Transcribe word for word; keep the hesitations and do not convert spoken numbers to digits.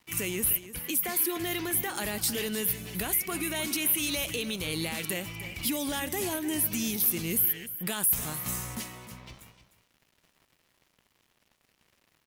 İstasyonlarımızda araçlarınız Gaspa güvencesiyle emin ellerde. Yollarda yalnız değilsiniz. Gaspa.